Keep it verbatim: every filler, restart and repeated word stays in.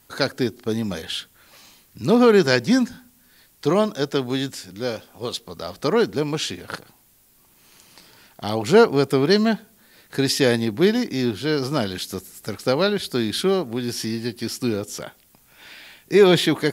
Как ты это понимаешь? Ну, говорит, один трон это будет для Господа, а второй для Машиаха. А уже в это время христиане были и уже знали, что трактовали, что Иешуа будет сидеть у Отца. И, в общем, как